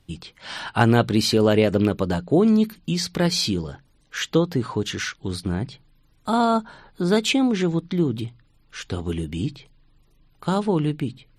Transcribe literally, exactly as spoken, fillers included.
Она присела рядом на подоконник и спросила: «Что ты хочешь узнать?» «А зачем живут люди?» «Чтобы любить». «Кого любить?»